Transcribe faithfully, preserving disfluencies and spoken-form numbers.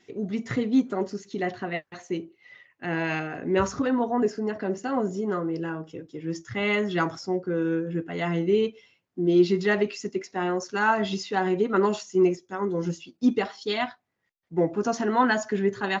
oublie très vite hein, tout ce qu'il a traversé. Euh, mais en se remémorant des souvenirs comme ça, on se dit non mais là ok ok je stresse, j'ai l'impression que je vais pas y arriver, mais j'ai déjà vécu cette expérience là, j'y suis arrivée, maintenant c'est une expérience dont je suis hyper fière. Bon potentiellement là ce que je vais traverser